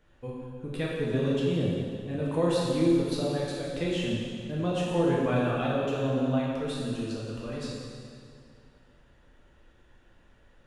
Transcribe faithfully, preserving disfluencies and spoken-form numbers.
who kept the village inn, and of course a youth of some expectation, and much courted by the idle gentleman-like personages of the place.